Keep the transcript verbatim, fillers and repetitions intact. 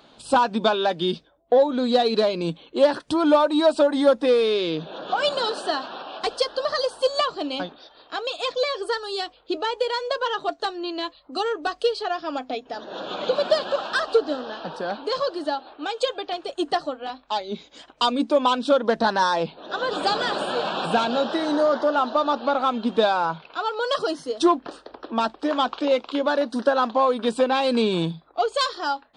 शादी बाल लागि ओलू याई रहनी एक ठो लड़ियो सड़ियो थे ओई नौसा अच्छा तुम खाली सिल्ला खने আমি একলা এক জানো ইয়া হিবাইতে রান্দা বাড়া করতাম নি না গরুর বাকি সারা খামাটাইতাম তুমি তো একটু আতো দেও না আচ্ছা দেখো কি যাও মানচর বেটাইতে ইতা কররা আই আমি তো মানসর বেটা নাই আমার জানা আছে জানোতেই নো তো লাম্পা মাতবার কাম কিতা আমার মনে হইছে চুপ মারতে মারতে একেবারে তুতা লাম্পা হই গেছে না এনি ওসা খাও